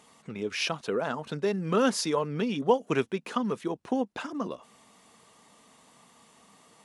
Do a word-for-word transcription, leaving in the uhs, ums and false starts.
only have shut her out, and then mercy on me, what would have become of your poor Pamela?